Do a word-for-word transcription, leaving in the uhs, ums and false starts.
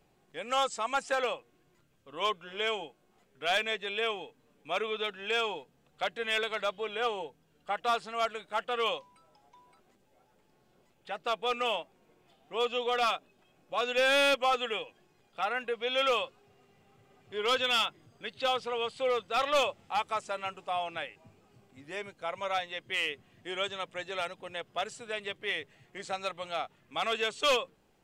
ఎన్నో సమస్యలు, రోడ్లు లేవు, డ్రైనేజీలు లేవు, మరుగుదొడ్లు లేవు, కట్టిన ఇళ్ళకి డబ్బులు లేవు, కట్టాల్సిన వాటికి కట్టరు, చెత్త పన్ను రోజు కూడా బాధుడే బాధుడు, కరెంటు బిల్లులు, ఈ రోజున నిత్యావసర వస్తువుల ధరలు ఆకాశాన్ని అంటుతా ఉన్నాయి. ఇదేమి కర్మరా అని చెప్పి ఈ రోజున ప్రజలు అనుకునే పరిస్థితి అని చెప్పి ఈ సందర్భంగా మనవి చేస్తూ